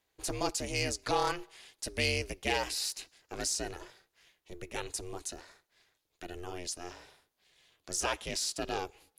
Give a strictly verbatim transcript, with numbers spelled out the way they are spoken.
To mutter he is gone to be the guest of a sinner. He began to mutter, but a noise there. But Zacchaeus stood up